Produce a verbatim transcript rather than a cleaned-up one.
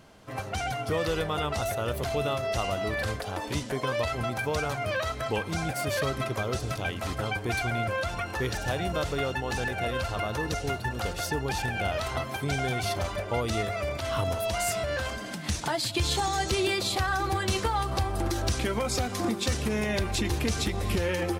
جا داره منم از طرف خودم تولدتون تبریک بگم و امیدوارم با این میکس شادی که براتون تهیه دیدم بتونین بهترین و به یاد ماندنی ترین تولد خودتون رو داشته باشین در تقویم شب‌های هم‌آوازی. اشک شادی شمو نگاه کن که واسط میچکه چیکه چیکه